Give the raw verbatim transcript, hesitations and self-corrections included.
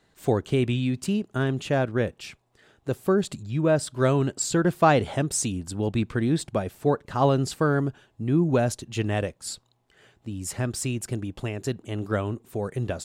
For K B U T, I'm Chad Rich. The first U S-grown certified hemp seeds will be produced by Fort Collins firm New West Genetics. These hemp seeds can be planted and grown for industrial